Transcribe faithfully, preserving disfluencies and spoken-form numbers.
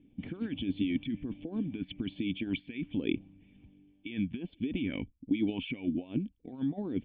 encourages you to perform this procedure safely. In this video, we will show one or more of